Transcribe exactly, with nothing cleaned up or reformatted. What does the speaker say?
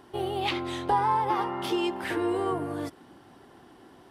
But I keep cruising.